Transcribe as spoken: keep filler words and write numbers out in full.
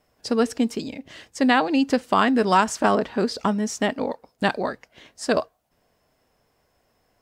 So let's continue. So now we need to find the last valid host on this net network. So